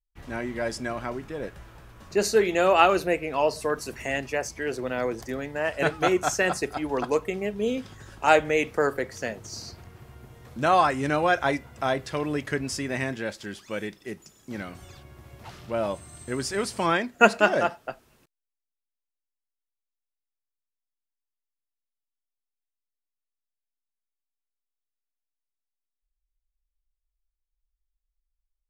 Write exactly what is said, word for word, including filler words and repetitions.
Now you guys know how we did it. Just so you know, I was making all sorts of hand gestures when I was doing that, and it made sense if you were looking at me. I made perfect sense. No, I, you know what? I, I totally couldn't see the hand gestures, but it, it you know, well, it was, it was fine. It was good.